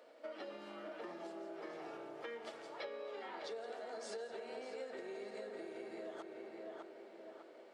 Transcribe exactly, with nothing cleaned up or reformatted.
Just a